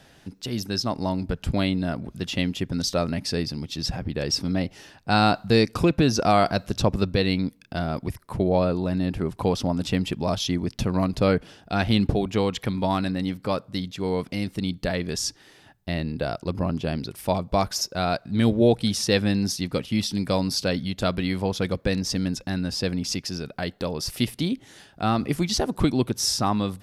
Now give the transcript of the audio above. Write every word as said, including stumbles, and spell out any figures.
Geez, there's not long between uh, the championship and the start of the next season, which is happy days for me. Uh, the Clippers are at the top of the betting uh, with Kawhi Leonard, who of course won the championship last year with Toronto. Uh, he and Paul George combined, and then you've got the draw of Anthony Davis and uh, LeBron James at five bucks. Uh, Milwaukee sevens. You've got Houston, Golden State, Utah, but you've also got Ben Simmons and the seventy-sixers at eight dollars fifty. Um, if we just have a quick look at some of